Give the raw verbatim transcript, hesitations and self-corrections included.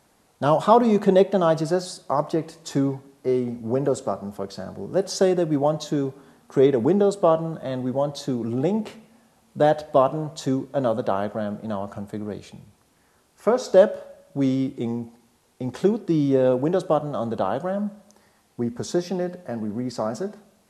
Now, how do you connect an I G S S object to a Windows button, for example? Let's say that we want to create a Windows button and we want to link that button to another diagram in our configuration. First step, we in include the uh, Windows button on the diagram, we position it and we resize it.